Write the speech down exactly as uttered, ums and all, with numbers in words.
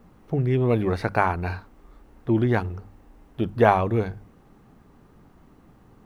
พรุ่งนี้เป็นวันหยุดราชการนะดูหรือยังหยุดยาวด้วย